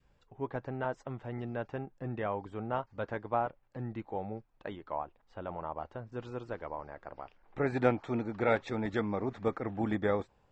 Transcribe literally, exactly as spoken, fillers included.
ሁከትና ጽንፈኝነትን እንዲያወግዙና በተግባር እንዲቆሙ ጠይቀዋል። ሰለሞን አባተ ዝርዝር ዘገባውን ያቀርባል። ፕሬዚዳንቱ ንግግራቸውን የጀመሩት በቅርቡ ሊቢያ ውስጥ